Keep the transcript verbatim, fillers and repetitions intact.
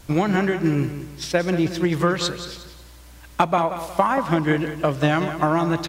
one hundred seventy-three verses. About five hundred of them are on the